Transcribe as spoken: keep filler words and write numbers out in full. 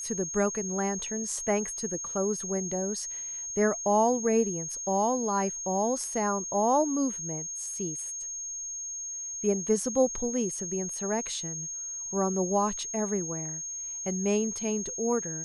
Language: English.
to the broken lanterns, thanks to the closed windows, their all radiance, all life, all sound, all movement ceased. The invisible police of the insurrection were on the watch everywhere and maintained order